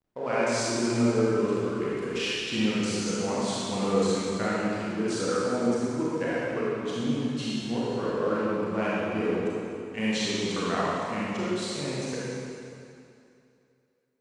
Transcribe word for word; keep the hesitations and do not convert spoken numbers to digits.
Lance is another look for big fish. She notices at once one of those confounding tidbits that are always looked at, but to me keep more for a little glad to be able, and she opens her mouth and jerks and